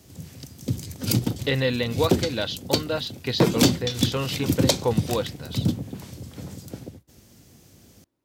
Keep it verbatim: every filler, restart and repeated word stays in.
En el lenguaje, las ondas que se producen son siempre compuestas.